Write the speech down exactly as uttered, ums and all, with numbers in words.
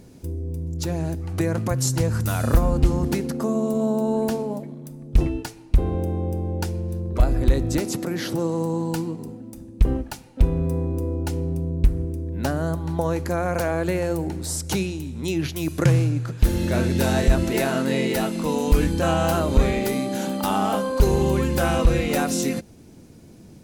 Цяпер пад снег народу бітком паглядзець прыйшло на мой королевский нижний брейк, когда я пьяный, я культовый, а культовый я всегда.